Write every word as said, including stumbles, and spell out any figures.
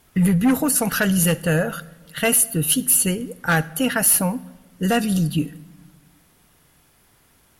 Le bureau centralisateur reste fixé à Terrasson-Lavilledieu.